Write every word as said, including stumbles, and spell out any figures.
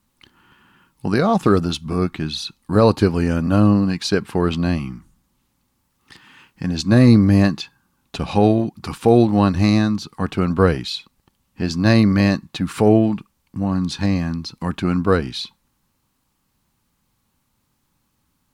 Well, the author of this book is relatively unknown except for his name. And his name meant to hold, to fold one's hands or to embrace. His name meant to fold one's hands or to embrace.